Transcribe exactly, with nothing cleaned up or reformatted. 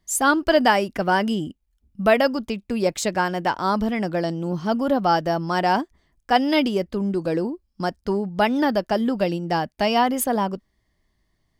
ಸಾಂಪ್ರದಾಯಿಕವಾಗಿ, ಬಡಗುತಿಟ್ಟು ಯಕ್ಷಗಾನದ ಆಭರಣಗಳನ್ನು ಹಗುರವಾದ ಮರ, ಕನ್ನಡಿಯ ತುಂಡುಗಳು ಮತ್ತು ಬಣ್ಣದ ಕಲ್ಲುಗಳಿಂದ ತಯಾರಿಸಲಾಗುತ್ತದೆ.